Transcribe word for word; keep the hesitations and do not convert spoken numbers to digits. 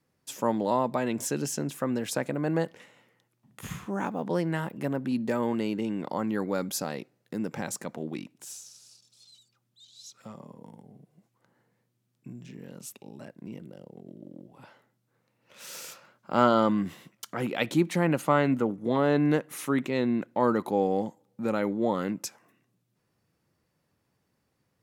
from law-abiding citizens from their Second Amendment, probably not going to be donating on your website in the past couple weeks. So, just letting you know. Um, I, I keep trying to find the one freaking article that I want.